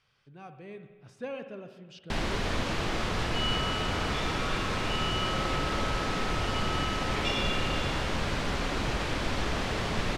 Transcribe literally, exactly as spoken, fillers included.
נע בין עשרת אלפים שקלים